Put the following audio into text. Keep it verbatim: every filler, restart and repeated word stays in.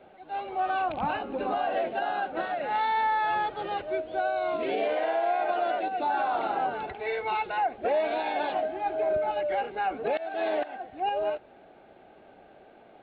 हम तुम्हारे साथ हैं।